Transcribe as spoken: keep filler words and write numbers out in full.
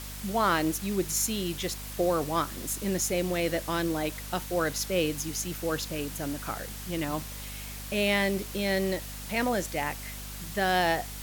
wands, you would see just four wands, in the same way that on like a four of spades, you see four spades on the card, you know? And in Pamela's deck, the